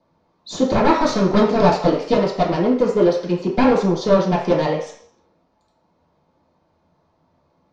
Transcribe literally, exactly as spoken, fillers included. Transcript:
Su trabajo se encuentra en las colecciones permanentes de los principales museos nacionales.